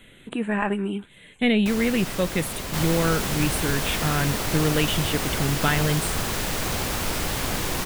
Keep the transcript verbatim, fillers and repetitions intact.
Thank you for having me. Anna, you really focused your research on the relationship between violence